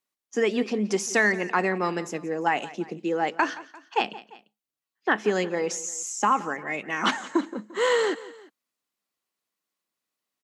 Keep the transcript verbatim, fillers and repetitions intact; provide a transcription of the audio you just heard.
so that you can discern in other moments of your life. You could be like, oh, hey, I'm not feeling very sovereign right now.